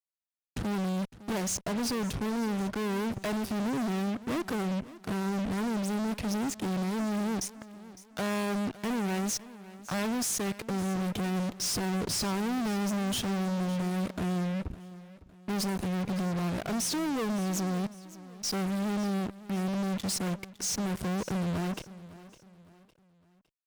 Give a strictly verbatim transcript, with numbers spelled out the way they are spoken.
twenty. Yes, episode twenty of The Grove, and if you're new here, welcome. Um, my name's Amy Krasinski, and I'm your host. Um, anyways, I was sick over the weekend, so sorry there was no show on Monday. Um, there's nothing I can do about it. I'm still a little nasally, so if you hear me randomly just like sniffle in the mic,